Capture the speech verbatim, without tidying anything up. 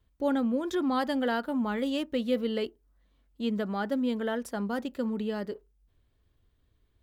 போன மூன்று மாதங்களாக மழையே பெய்யவில்லை. இந்த மாதம் எங்களால் சம்பாதிக்க முடியாது.